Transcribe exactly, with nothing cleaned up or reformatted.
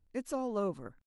It's all over.